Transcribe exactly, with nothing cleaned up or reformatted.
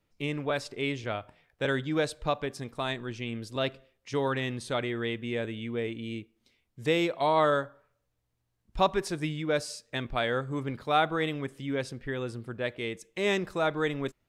in West Asia that are U S puppets and client regimes like Jordan, Saudi Arabia, the U A E. They are puppets of the U S empire who have been collaborating with the U S imperialism for decades and collaborating with